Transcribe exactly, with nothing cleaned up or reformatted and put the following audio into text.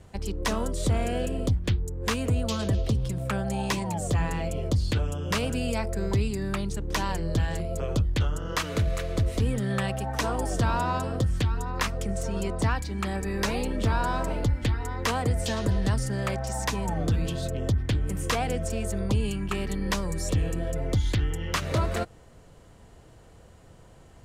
That you don't say, really wanna peek in from the inside. Maybe I could rearrange the plot line. Feeling like it closed off. I can see you dodging every raindrop, but it's someone else to let your skin breathe, instead of teasing me and getting no sleep.